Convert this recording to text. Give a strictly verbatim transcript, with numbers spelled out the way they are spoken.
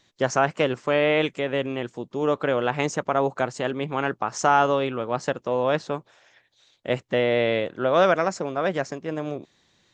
Ya sabes que él fue el que de- en el futuro creó la agencia para buscarse a él mismo en el pasado y luego hacer todo eso. Este, luego de verla la segunda vez ya se entiende